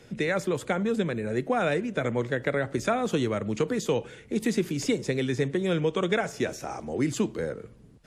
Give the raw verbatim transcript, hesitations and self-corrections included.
Te haz los cambios de manera adecuada, evita remolcar cargas pesadas o llevar mucho peso. Esto es eficiencia en el desempeño del motor gracias a Móvil Super.